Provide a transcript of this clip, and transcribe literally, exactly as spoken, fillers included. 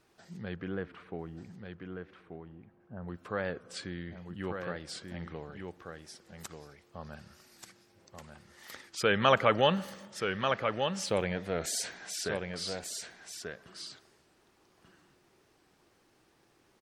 may be lived for you, may be lived for you. And we pray it to your praise and glory. Your praise and glory. Amen. Amen. So Malachi one, so Malachi one, starting at verse six. Starting at verse six.